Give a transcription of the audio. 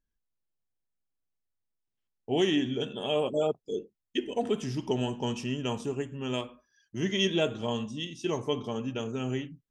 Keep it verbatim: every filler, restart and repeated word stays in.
Oui, le- euh, euh, il peut- on peut toujours comment continuer dans ce rythme-là. Vu qu'il a grandi, si l'enfant grandit dans un rythme,